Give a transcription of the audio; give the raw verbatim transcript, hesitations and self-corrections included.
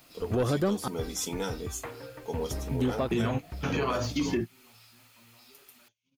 propósitos medicinales como estimulantes.